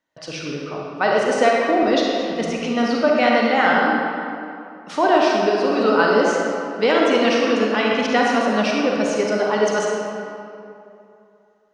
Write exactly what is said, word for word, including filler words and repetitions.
zur Schule kommen. Weil es ist sehr komisch, dass die Kinder super gerne lernen, vor der Schule sowieso alles, während sie in der Schule sind, eigentlich das, was in der Schule passiert, sondern alles, was